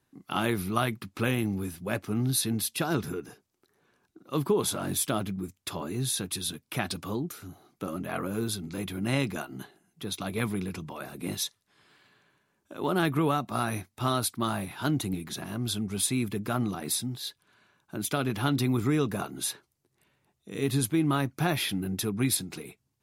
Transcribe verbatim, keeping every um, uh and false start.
I've liked playing with weapons since childhood. Of course, I started with toys such as a catapult, bow and arrows, and later an air gun, just like every little boy, I guess. When I grew up, I passed my hunting exams and received a gun license and started hunting with real guns. It has been my passion until recently.